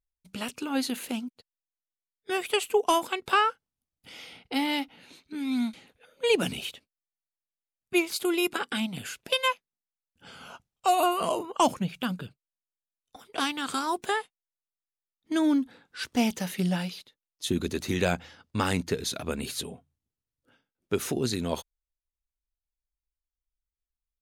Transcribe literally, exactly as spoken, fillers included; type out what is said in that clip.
Blattläuse fängt. Möchtest du auch ein paar? Äh, mh, lieber nicht. Willst du lieber eine Spinne? Oh, auch nicht, danke. Und eine Raupe? Nun, später vielleicht, zögerte Tilda, meinte es aber nicht so. Bevor sie noch